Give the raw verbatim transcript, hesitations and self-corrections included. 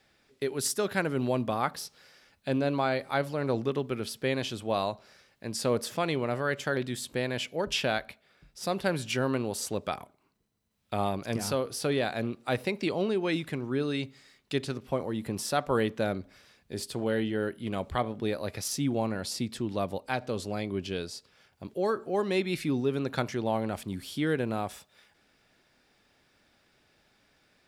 It was still kind of in one box. And then my I've learned a little bit of Spanish as well. And so it's funny, whenever I try to do Spanish or Czech, sometimes German will slip out. Um, and yeah. so, so yeah, and I think the only way you can really get to the point where you can separate them is to where you're, you know, probably at like a C one or a C two level at those languages. Um, or, or maybe if you live in the country long enough and you hear it enough.